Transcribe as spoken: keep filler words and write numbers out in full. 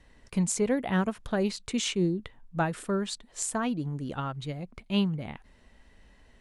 considered out of place to shoot by first sighting the object aimed at.